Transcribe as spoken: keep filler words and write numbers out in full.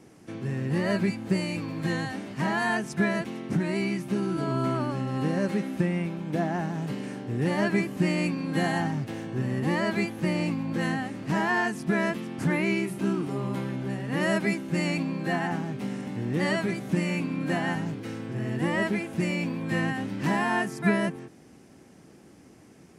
Let everything that has breath praise the Lord. Let everything that, let everything that, let everything that has breath praise the Lord. Let everything that, let everything that, let everything that has breath